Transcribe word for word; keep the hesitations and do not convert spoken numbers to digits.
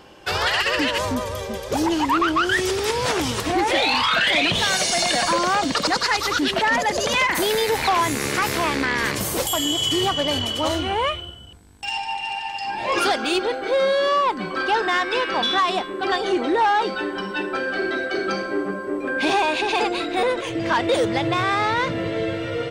ใส่น้ำตาลลงไปเลยเหรอออมแล้วใครจะกินได้ล่ะเนี่ยนี่นี่ทุกคนถ้าแคนมาทุกคนเงียบๆไปเลยนะเว้ยสวัสดีเพื่อนๆแก้วน้ำเนี่ยของใครอ่ะกำลังหิวเลยขอดื่มแล้วนะ